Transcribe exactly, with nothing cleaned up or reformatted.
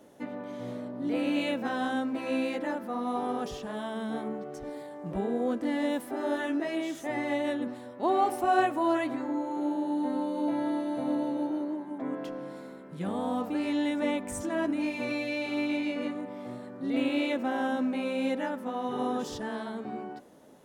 Leva mera varsamt, både för mig själv och för vår jord. Jag vill växla ner, leva mera varsamt.